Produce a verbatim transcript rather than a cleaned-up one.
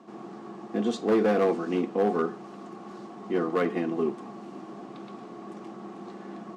and just lay that over, over your right hand loop.